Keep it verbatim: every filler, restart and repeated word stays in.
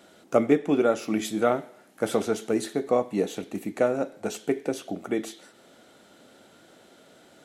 També podrà sol·licitar que se'ls expedisca còpia certificada d'aspectes concrets